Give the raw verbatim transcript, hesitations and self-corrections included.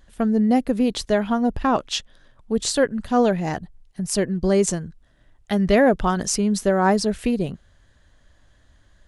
From the neck of each there hung a pouch, which certain colour had, and certain blazon, and thereupon it seems their eyes are feeding.